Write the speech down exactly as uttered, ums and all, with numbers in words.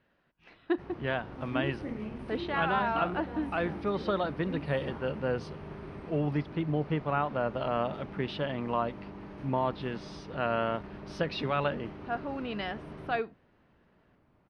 Yeah, amazing. The shout and I, I feel so like vindicated that there's all these pe more people out there that are appreciating like Marge's uh, sexuality. Her horniness. So